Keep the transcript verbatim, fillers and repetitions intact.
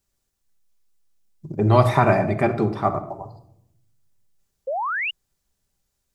ان هو اتحرق يعني كارت واتحرق خلاص.